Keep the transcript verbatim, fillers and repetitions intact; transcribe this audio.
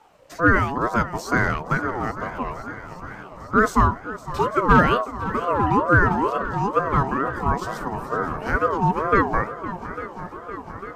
Also, keep in mind, we are rerouting the number of courses from having a window break.